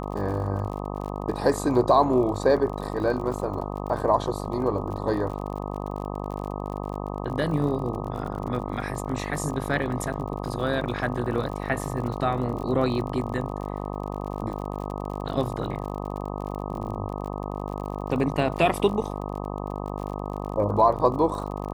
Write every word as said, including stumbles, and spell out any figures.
آه، بتحس ان طعمه ثابت خلال مثلا اخر عشر سنين ولا بيتغير؟ صدقني هو هو ما ما ما حس مش حاسس بفرق من ساعة ما كنت صغير لحد دلوقتي، حاسس انه طعمه قريب جدا افضل يعني. طب انت بتعرف تطبخ؟ آه، بعرف اطبخ.